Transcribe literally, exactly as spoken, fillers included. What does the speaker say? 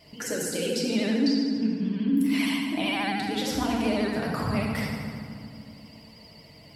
So stay tuned. Mm-hmm. And we just want to give a quick